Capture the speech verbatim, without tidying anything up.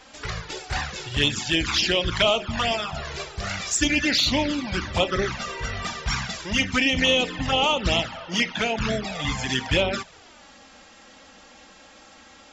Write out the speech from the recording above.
Есть девчонка одна среди шумных подруг, неприметна она никому из ребят.